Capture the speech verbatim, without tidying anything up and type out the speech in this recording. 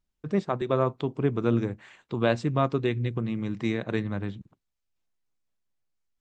थे, शादी के बाद तो पूरे बदल गए। तो वैसी बात तो देखने को नहीं मिलती है अरेंज मैरिज में।